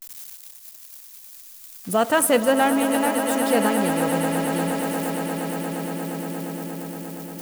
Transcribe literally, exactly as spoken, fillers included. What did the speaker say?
Zaten sebzeler, meyveler de Türkiye'den geliyor.